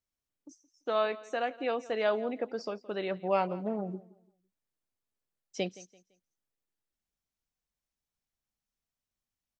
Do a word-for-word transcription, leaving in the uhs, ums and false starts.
Só que será que eu seria a única pessoa que poderia voar no mundo? Sim.